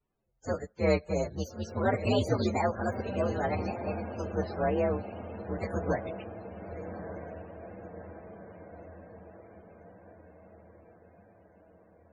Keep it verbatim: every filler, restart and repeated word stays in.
مش مش مجرد تلاقي شغل بقى وخلاص وتتجوز وبعدين لا لازم تصبر شويه وتاخد وقتك.